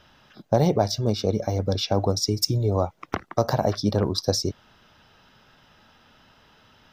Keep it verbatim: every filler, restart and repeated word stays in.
rai baci mai shari'a ya bar shagon sai tsinewa bakar akidar ustaz